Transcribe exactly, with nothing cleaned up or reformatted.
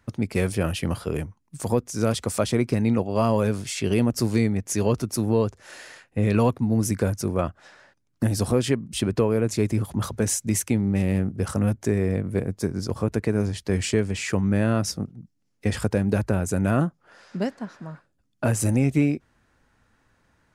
מכאב של אנשים אחרים. לפחות זו השקפה שלי, כי אני נורא אוהב שירים עצובים, יצירות עצובות, לא רק מוזיקה עצובה. אני זוכר ש, שבתור ילד שהייתי מחפש דיסקים בחנויות, וזוכר את הקטע הזה שאתה יושב ושומע, יש לך את העמדת ההאזנה. בטח, מה? אז אני הייתי